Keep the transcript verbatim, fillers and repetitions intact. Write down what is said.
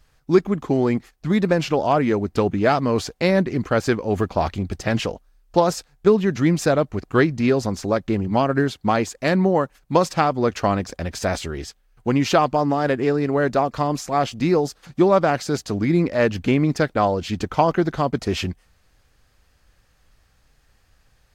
liquid cooling, three-dimensional audio with Dolby Atmos, and impressive overclocking potential. Plus, build your dream setup with great deals on select gaming monitors, mice, and more must-have electronics and accessories. When you shop online at alienware.com slash deals, you'll have access to leading-edge gaming technology to conquer the competition